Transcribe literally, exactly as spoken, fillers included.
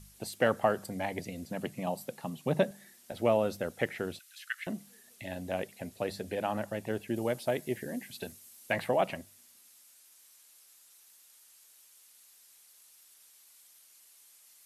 the spare parts and magazines and everything else that comes with it, as well as their pictures and description. And uh, you can place a bid on it right there through the website if you're interested. Thanks for watching.